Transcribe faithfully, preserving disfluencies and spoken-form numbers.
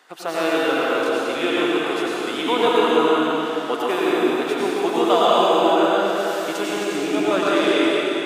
협상을 리뷰를 보셨는데 이번에는 어떻게 지금 보도 나오는 이천십육 년까지